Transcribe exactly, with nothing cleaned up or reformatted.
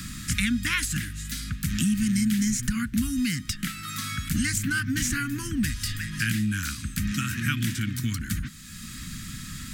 ambassadors, even in this dark moment. Let's not miss our moment. And now, the Hamilton Corner.